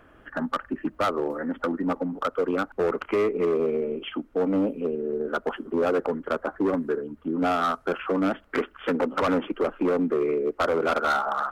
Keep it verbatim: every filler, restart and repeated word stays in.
que han participado en esta última convocatoria porque eh, supone eh, la posibilidad de contratación de veintiuna personas que se encontraban en situación de paro de larga